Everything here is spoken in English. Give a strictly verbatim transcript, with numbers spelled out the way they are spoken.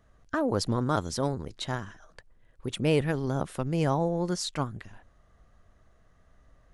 I was my mother's only child, which made her love for me all the stronger.